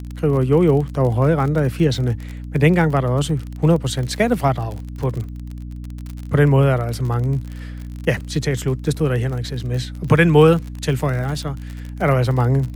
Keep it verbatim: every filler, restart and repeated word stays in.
skriver jo jo, der var høje renter i firserne, men dengang var der også hundrede procent skattefradrag på den. På den måde er der altså mange, ja, citat slut, det stod der i Henriks sms. Og på den måde, tilføjer jeg så, er der altså mange